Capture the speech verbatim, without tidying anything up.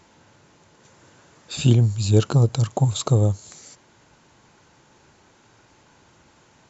фильм зеркало тарковского